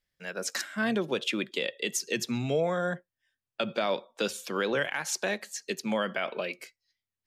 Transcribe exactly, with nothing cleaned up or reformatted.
That's kind of what you would get. It's it's more about the thriller aspect. It's more about like